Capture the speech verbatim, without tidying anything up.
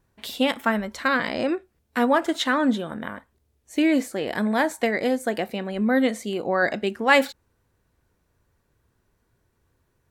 I can't find the time. I want to challenge you on that. Seriously, unless there is like a family emergency or a big life